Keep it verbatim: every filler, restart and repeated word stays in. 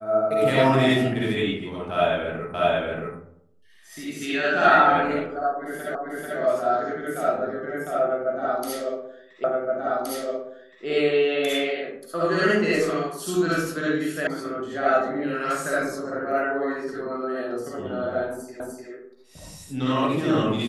Che è uno dei miei preferiti con Tyler, Tyler. Sì, sì, in realtà questa, questa cosa che ho pensato, che ho pensato guardandolo, guardandolo. E ovviamente sono super super differenti, sono girati, quindi non ha senso fare paragoni secondo me, non so come la pensi. Non ho, io non ho visto